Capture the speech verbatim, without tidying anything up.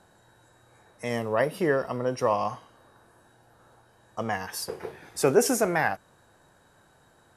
And right here, I'm going to draw a mass. So this is a mass.